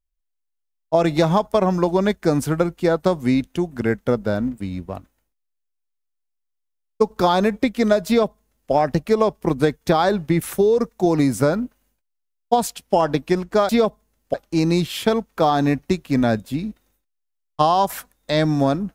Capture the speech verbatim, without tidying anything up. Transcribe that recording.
और यहां पर हम लोगों ने कंसिडर किया था we to greater than we one. तो kinetic energy of particle of projectile before collision, first particle का of initial kinetic energy half M one